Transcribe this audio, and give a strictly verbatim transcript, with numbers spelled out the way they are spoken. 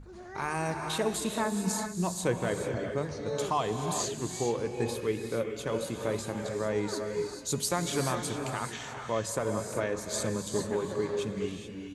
Uh, Chelsea fans, not so favourite paper. The Times reported this week that Chelsea face having to raise substantial amounts of cash by selling off players this summer to avoid breaching the